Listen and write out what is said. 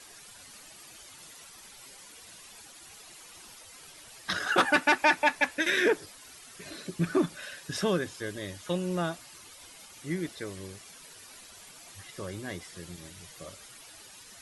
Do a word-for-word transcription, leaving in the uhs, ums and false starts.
そうですよね。そんな悠長の人はいないですよね。やっぱ